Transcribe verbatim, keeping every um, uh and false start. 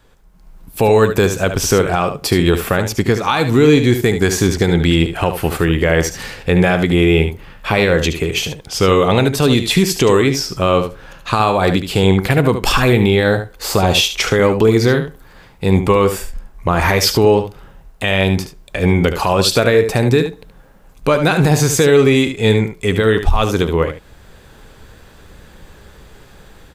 forward this episode out to your friends, because I really do think this is going to be helpful for you guys in navigating higher education. So I'm going to tell you two stories of how I became kind of a pioneer slash trailblazer in both my high school and in the college that I attended, but not necessarily in a very positive way.